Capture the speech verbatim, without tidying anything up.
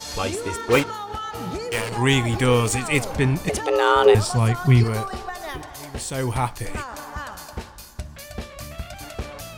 place this week. Yeah, it really does. It, it's been it's bananas. It's like we were, we were so happy.